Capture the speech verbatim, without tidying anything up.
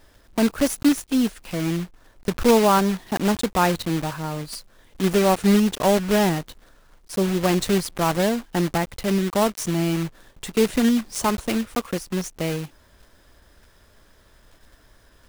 When Christmas Eve came, the poor one had not a bite in the house, either of meat or bread, so he went to his brother and begged him in God's name to give him something for Christmas Day.